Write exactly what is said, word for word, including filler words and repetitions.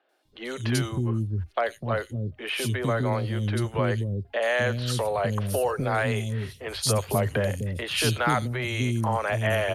YouTube, YouTube like like it should be like on YouTube, like ads for like Fortnite and stuff like that. It should not be on an ad.